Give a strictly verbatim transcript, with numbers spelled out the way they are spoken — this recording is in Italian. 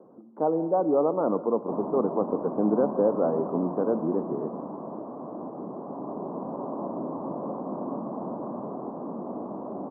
Il calendario alla mano, però, professore, qua tocca scendere a terra e cominciare a dire che...